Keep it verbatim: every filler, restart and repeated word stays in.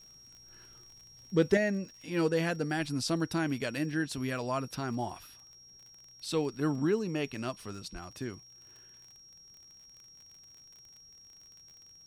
But then, you know, they had the match in the summertime. He got injured, so he had a lot of time off. So they're really making up for this now, too.